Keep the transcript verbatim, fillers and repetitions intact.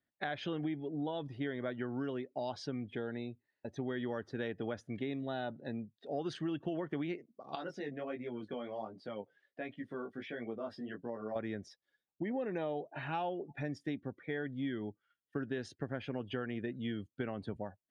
Ashlyn, we've loved hearing about your really awesome journey to where you are today at the Weston Game Lab and all this really cool work that we honestly had no idea what was going on. So thank you for, for sharing with us and your broader audience. We want to know how Penn State prepared you for this professional journey that you've been on so far.